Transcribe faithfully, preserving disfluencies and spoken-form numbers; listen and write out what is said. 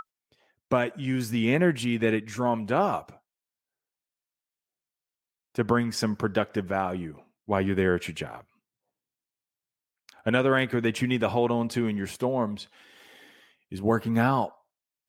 but use the energy that it drummed up to bring some productive value while you're there at your job. Another anchor that you need to hold on to in your storms is working out.